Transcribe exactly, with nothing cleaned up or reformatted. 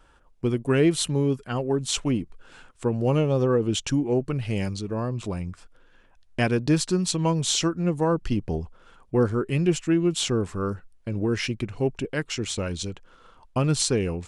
With a grave, smooth outward sweep from one another of his two open hands at arm's length, at a distance among certain of our people, where her industry would serve her, and where she could hope to exercise it, unassailed